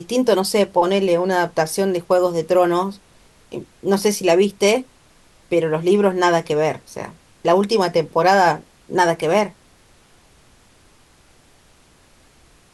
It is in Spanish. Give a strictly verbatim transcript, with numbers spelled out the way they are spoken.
distinto, no sé, ponerle una adaptación de Juegos de Tronos. eh, No sé si la viste, pero los libros nada que ver. O sea, la última temporada nada que ver.